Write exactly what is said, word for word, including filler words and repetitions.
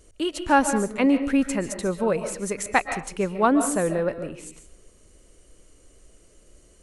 Each person with any pretense to a voice was expected to give one solo at least.